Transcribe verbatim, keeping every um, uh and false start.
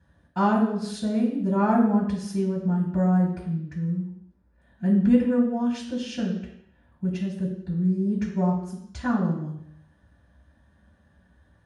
I will say that I want to see what my bride can do, and bid her wash the shirt which has the three drops of tallow on it.